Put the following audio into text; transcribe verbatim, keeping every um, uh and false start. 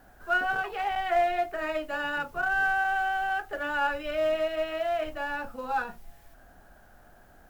По этой да по траве да хва.